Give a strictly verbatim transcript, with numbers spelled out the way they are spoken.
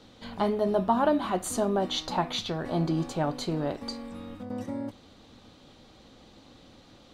And then the bottom had so much texture and detail to it.